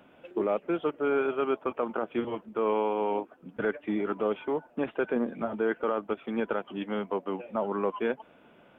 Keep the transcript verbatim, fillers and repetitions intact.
postulaty, żeby, żeby to tam trafiło do dyrekcji RDOŚ-u. Niestety na dyrektora RDOŚ-u nie trafiliśmy, bo był na urlopie.